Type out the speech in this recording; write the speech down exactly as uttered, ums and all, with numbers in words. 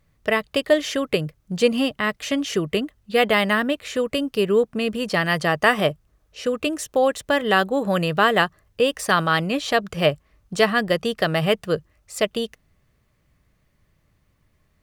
practical shooting, जिन्हें action shooting या dynamic shooting के रूप में भी जाना जाता है, शूटिंग स्पोर्ट्स पर लागू होने वाला एक सामान्य शब्द है जहाँ गति का महत्व सटीक